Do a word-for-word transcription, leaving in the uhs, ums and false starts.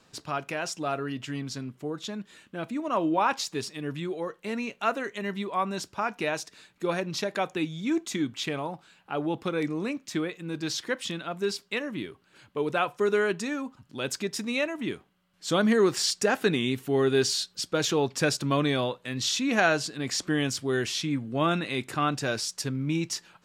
This podcast, Lottery, Dreams, and Fortune. Now, if you want to watch this interview or any other interview on this podcast, go ahead and check out the YouTube channel. I will put a link to it in the description of this interview. But without further ado, let's get to the interview. So I'm here with Stephanie for this special testimonial, and she has an experience where she won a contest to meet